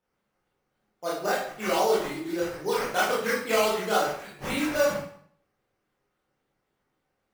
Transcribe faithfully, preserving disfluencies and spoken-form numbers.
Like, let theology be a, look, that's what good theology does. Jesus